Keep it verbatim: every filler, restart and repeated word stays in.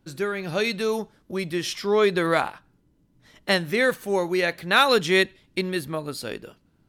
During Haidu, we destroy the Ra. And therefore, we acknowledge it in Mizmor L'Seidah.